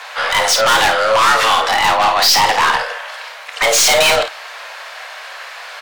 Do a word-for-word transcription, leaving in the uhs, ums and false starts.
And his mother marveled at what was said about him. And Simeon